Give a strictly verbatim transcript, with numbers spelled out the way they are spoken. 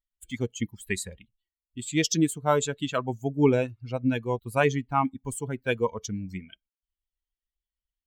wszystkich odcinków z tej serii. Jeśli jeszcze nie słuchałeś jakiejś albo w ogóle żadnego, to zajrzyj tam i posłuchaj tego, o czym mówimy.